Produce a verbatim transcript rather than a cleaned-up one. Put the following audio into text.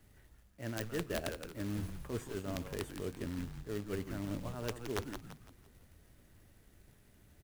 And I did that and posted it on Facebook, and everybody kind of went, wow, that's cool.